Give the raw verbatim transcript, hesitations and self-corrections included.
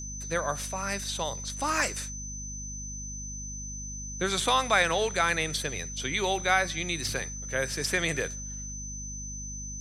there are five songs. Five! There's a song by an old guy named Simeon. So you old guys, you need to sing, okay? Simeon did.